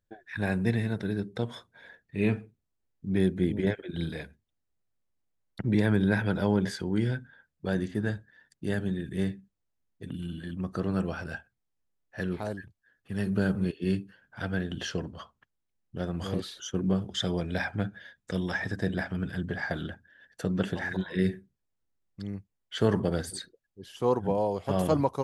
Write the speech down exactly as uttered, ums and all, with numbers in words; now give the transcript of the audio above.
احنا عندنا هنا طريقة الطبخ ايه، بي بي مم. بيعمل بيعمل اللحمة الأول يسويها، بعد كده يعمل الايه، ال- المكرونة لوحدها. حلو حلو. الكلام. هناك بقى بي- مم. ايه، عمل الشوربة. بعد ما خلص ماشي. الشوربة وسوى اللحمة، طلع حتة اللحمة من قلب الحلة، اتفضل في الحلة الله. ايه، مم. شوربة بس. الشوربة اه، ويحط فيها اه،